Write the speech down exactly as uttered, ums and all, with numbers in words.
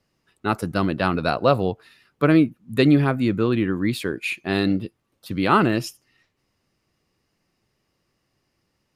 not to dumb it down to that level. But I mean, then you have the ability to research. And to be honest,